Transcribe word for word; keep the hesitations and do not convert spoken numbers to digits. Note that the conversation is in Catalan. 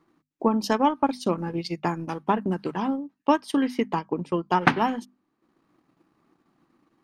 Qualsevol persona visitant del parc natural pot sol·licitar consultar el pla de serveis.